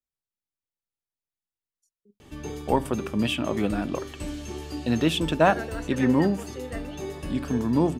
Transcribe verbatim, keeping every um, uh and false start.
or for the permission of your landlord. In addition to that, if you move, you can remove